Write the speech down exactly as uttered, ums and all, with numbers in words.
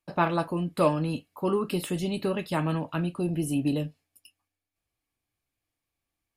Parla con Tony, colui che i suoi genitori chiamano "amico invisibile".